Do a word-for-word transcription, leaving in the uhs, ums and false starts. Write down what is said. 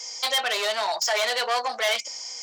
pero yo no, sabiendo que puedo comprar esto